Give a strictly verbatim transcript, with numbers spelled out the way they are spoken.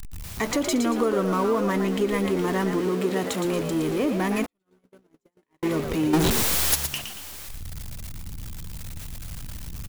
Atoti nogolo maua manigi rangi marambulu gi ratong' e diere, bang'e ariyo piny.